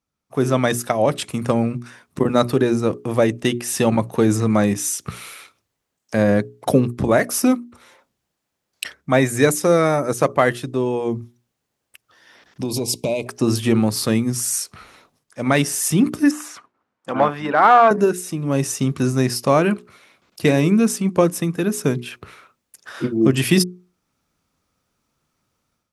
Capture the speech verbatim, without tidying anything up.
coisa mais caótica, então, por natureza, vai ter que ser uma coisa mais é, complexa. Mas essa, essa parte do, dos aspectos de emoções é mais simples. É uma virada, assim, mais simples na história, que ainda assim pode ser interessante. O difícil